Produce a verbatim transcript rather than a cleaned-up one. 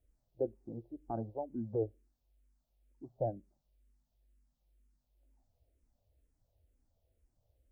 ده définitif par exemple de ou simple.